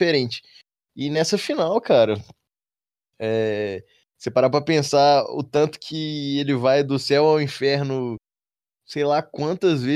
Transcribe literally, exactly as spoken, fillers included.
diferente. E nessa final, cara, é, você parar pra pensar o tanto que ele vai do céu ao inferno, sei lá quantas vezes